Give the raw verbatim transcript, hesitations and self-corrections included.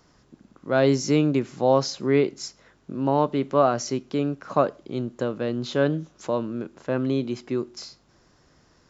rising divorce rates, more people are seeking court intervention for family disputes.